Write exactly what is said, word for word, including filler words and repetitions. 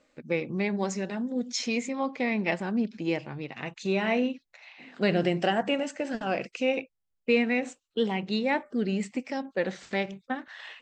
Ve, me emociona muchísimo que vengas a mi tierra. Mira, aquí hay, bueno, de entrada tienes que saber que tienes la guía turística perfecta